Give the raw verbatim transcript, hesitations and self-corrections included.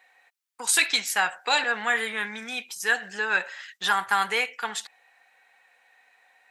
Pour ceux qui ne le savent pas, là, moi, j'ai eu un mini-épisode, là, j'entendais, comme je